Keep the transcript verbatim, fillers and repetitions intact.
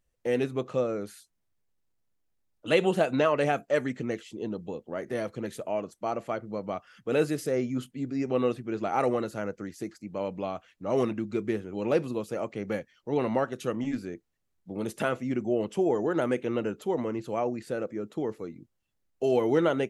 And it's because labels have now they have every connection in the book, right? They have connection to all the Spotify people, blah, blah. But let's just say you, you be one of those people that's like, I don't want to sign a three sixty, blah, blah, blah. You know, I want to do good business. Well, the labels are going to say, okay, bet, we're going to market your music. But when it's time for you to go on tour, we're not making none of the tour money. So how we set up your tour for you? Or we're not